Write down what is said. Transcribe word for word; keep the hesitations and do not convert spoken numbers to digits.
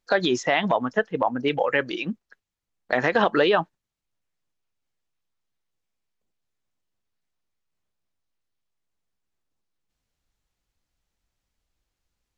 có gì sáng bọn mình thích thì bọn mình đi bộ ra biển. Bạn thấy có hợp lý không?